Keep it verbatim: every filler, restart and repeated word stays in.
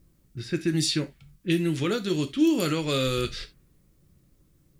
de cette émission. Et nous voilà de retour. Alors, euh,